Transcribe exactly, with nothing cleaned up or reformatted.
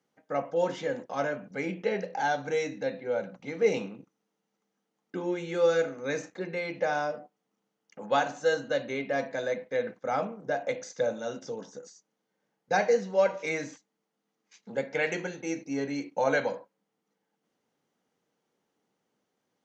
proportion or a weighted average that you are giving to your risk data versus the data collected from the external sources. That is what is the credibility theory all about.